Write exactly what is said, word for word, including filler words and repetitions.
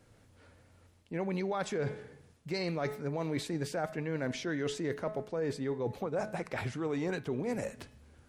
You know, when you watch a game like the one we see this afternoon, I'm sure you'll see a couple plays and you'll go, boy, that, that guy's really in it to win it.